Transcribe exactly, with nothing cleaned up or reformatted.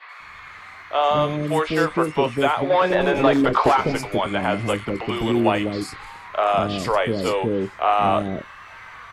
um, Porsche for both that one and then like the classic one that has like the blue and white uh, stripe. So uh,